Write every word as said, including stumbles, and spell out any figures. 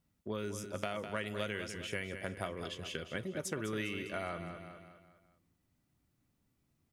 was about writing letters and sharing a pen pal relationship. I think that's a really um,